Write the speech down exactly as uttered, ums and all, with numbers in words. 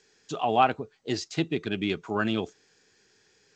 a lot of is Tippett going to be a perennial